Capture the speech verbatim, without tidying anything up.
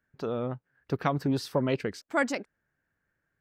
uh, to come to use for Matrix. Project.